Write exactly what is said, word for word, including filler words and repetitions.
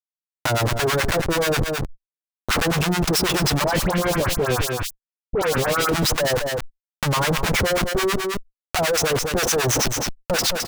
Uh, there were a couple of cringy decisions in my opinion, like the words that mind control me. I was like, this is, that's just